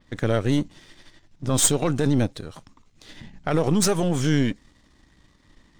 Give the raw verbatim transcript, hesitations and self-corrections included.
Kalari dans ce rôle d'animateur. Alors nous avons vu